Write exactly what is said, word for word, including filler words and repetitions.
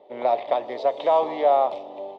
La alcaldesa Claudia